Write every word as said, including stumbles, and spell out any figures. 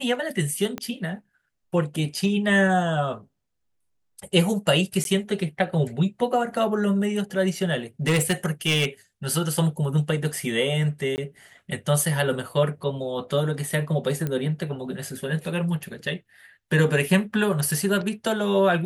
me llama la atención China, porque China es un país que siento que está como muy poco abarcado por los medios tradicionales. Debe ser porque nosotros somos como de un país de Occidente, entonces a lo mejor como todo lo que sean como países de Oriente como que no se suelen tocar mucho, ¿cachai? Pero por ejemplo, no sé si tú has visto lo-